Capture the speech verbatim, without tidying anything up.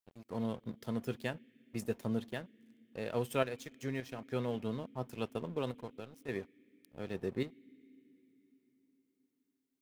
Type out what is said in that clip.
Onu tanıtırken, biz de tanırken e, Avustralya Açık Junior şampiyon olduğunu hatırlatalım. Buranın kortlarını seviyor. Öyle de bir